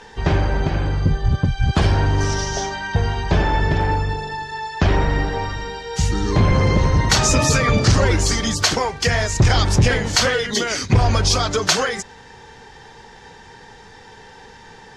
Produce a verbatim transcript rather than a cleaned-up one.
Some say I'm crazy, these punk ass cops can't fade me. Mama tried to raise